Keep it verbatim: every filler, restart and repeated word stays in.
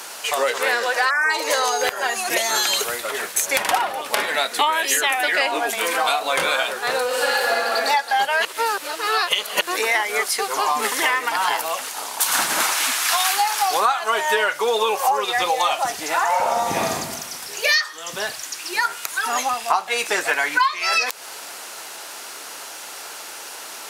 Right, right. Yeah, like, I know. That's not stand up. Well, you're not too bad. Oh, sorry. You're, you're okay. Not like that. I know. Isn't that better? Yeah, you're too close. Well, that right there. Go a little further to the left. Yeah. A little bit? Yep. How deep is it? Are you standing?